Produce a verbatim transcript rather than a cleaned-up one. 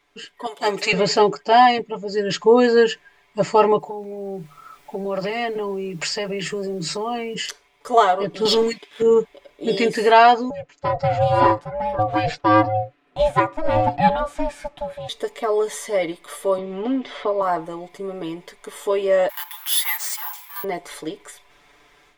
a motivação que têm para fazer as coisas, a forma como, como ordenam e percebem as suas emoções. Claro. É tudo muito, muito integrado. E, portanto, a vida também não vai estar... Exatamente. Eu não sei se tu viste aquela série que foi muito falada ultimamente, que foi a Adolescência, na Netflix.